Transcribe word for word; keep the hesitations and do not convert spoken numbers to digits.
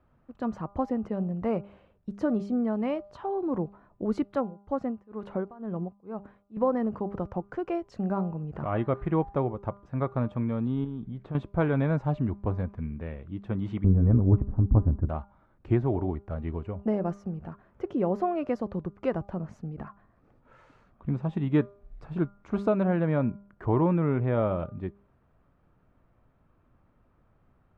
육 점 사 퍼센트였는데 이천이십 년에 처음으로 오십 점 오 퍼센트로 절반을 넘었고요. 이번에는 그거보다 더 크게 증가한 겁니다. 아이가 필요 없다고 생각하는 청년이 이천십팔 년에는 사십육 퍼센트인데 이천이십이 년에는 오십삼 퍼센트다. 계속 오르고 있다 이거죠? 네, 맞습니다. 특히 여성에게서 더 높게 나타났습니다. 그럼 사실 이게 사실 출산을 하려면 결혼을 해야 이제